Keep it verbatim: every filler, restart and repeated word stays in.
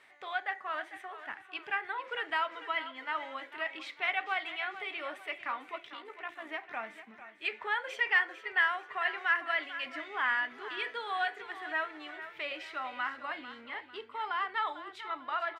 toda a cola se soltar. E para não grudar uma bolinha na outra, espere a bolinha anterior secar um pouquinho para fazer a próxima. E quando chegar no final, colhe uma argolinha de um lado e do outro você vai unir um fecho a uma argolinha e colar na última bola de